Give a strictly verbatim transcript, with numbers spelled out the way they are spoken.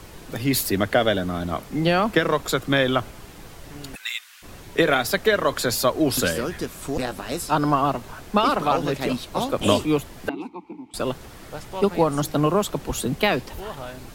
hissiä. Mä kävelen aina Joo. kerrokset meillä. Niin eräässä kerroksessa usein. Anna mä arvaan. Mä arvaan nyt jo, koska no. just tällä kokemuksella joku on nostanut roskapussin käytävään.